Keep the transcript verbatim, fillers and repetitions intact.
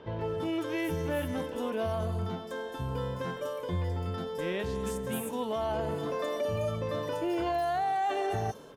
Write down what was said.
Viver no plural, este singular